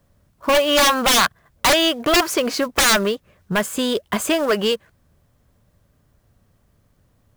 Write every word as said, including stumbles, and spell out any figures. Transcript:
ꯍꯣꯏ ꯏꯌꯥꯝꯕ, ꯑꯩ ꯒ꯭ꯂꯣꯚꯁꯤꯡꯁꯨ ꯄꯥꯝꯃꯤ꯫ ꯃꯁꯤ ꯑꯁꯦꯡꯕꯒꯤ